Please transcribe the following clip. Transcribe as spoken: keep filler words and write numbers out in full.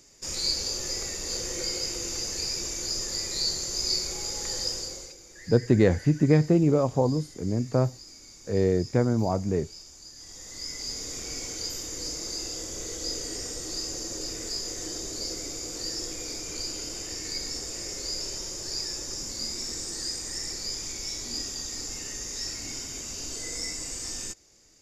ده اتجاه. في اتجاه تاني بقى خالص، ان انت آه، تعمل معادلات.